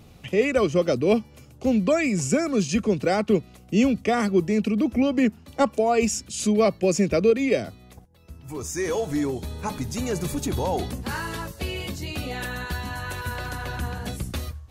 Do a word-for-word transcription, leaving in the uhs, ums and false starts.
Carreira ao jogador, com dois anos de contrato e um cargo dentro do clube após sua aposentadoria. Você ouviu Rapidinhas do Futebol.